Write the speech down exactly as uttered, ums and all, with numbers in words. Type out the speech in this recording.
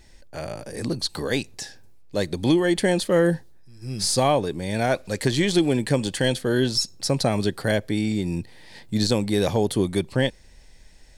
Uh, it looks great. Like the Blu-ray transfer, mm-hmm. solid, man. I like because usually when it comes to transfers, sometimes they're crappy and you just don't get a hold to a good print.